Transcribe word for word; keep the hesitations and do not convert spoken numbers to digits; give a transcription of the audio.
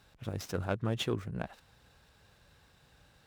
but I still had my children left.